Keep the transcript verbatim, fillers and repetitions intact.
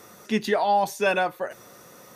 Get you all set up for